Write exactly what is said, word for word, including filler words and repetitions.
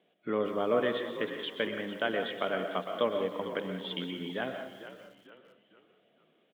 Los valores experimentales para el factor de comprensibilidad